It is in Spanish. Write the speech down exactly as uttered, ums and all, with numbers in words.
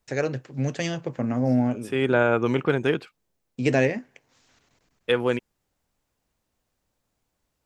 sacaron después, muchos años después, pues, ¿no? Como el- Sí, la dos mil cuarenta y ocho. ¿Y qué tal, eh? Es buenísima.